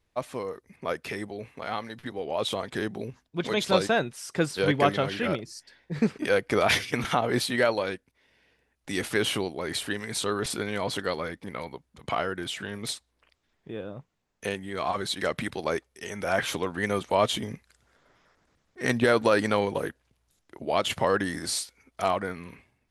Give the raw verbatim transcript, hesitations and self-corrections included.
off of like cable, like how many people watch on cable, Which makes which no like sense because yeah, we 'cause, watch you on know you got Streameast. yeah, because I can obviously you got like the official like streaming service, and you also got like you know the, the pirated streams, Yeah. and you know obviously you got people like in the actual arenas watching, and you have like you know like watch parties out in